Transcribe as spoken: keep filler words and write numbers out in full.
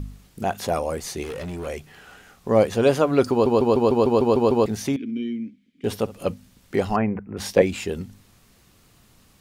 That's how I see it anyway. Right, so let's have a look at what, what, what, what, what, what, what, what. You can see the moon just up, up behind the station.